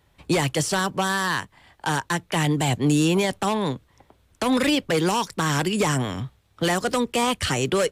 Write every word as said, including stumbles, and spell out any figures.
อยากจะทราบว่าอาการแบบนี้เนี่ยต้องต้องรีบไปลอกตาหรือยังแล้วก็ต้องแก้ไขด้วย